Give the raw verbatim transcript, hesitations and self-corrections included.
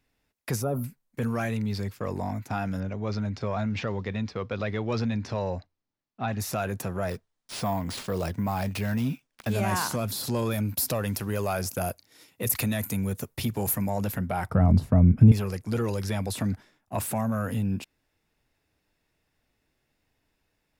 because I've been writing music for a long time, and then it wasn't until, I'm sure we'll get into it, but like it wasn't until I decided to write songs for like my journey. And yeah. then I I've slowly I'm starting to realize that it's connecting with people from all different backgrounds from, and these are like literal examples from a farmer in